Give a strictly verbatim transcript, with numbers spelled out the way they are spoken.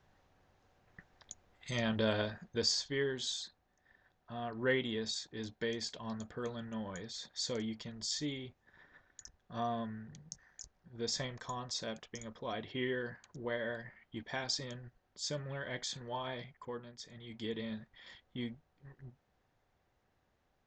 And uh, the sphere's uh, radius is based on the Perlin noise. So you can see um, the same concept being applied here, where you pass in similar x and y coordinates and you get in you